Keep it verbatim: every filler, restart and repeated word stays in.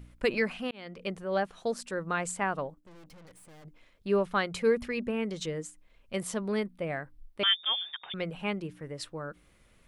Put your hand into the left holster of my saddle, the lieutenant said. You will find two or three bandages and some lint there. They come in handy for this work.